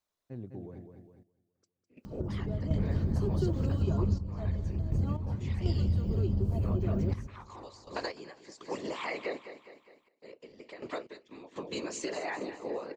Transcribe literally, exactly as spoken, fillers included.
اللي جواه. 서쪽으로 여의도까지 지나서 세부 쪽으로 이동하는 길을 خلاص بدأ ينفذ كل حاجة اللي كان براد بيت المفروض بيمثلها، يعني هو